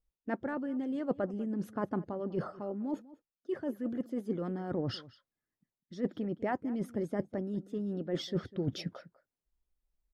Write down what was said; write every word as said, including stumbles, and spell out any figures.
Направо и налево по длинным скатам пологих холмов тихо зыблется зеленая рожь. Жидкими пятнами скользят по ней тени небольших тучек.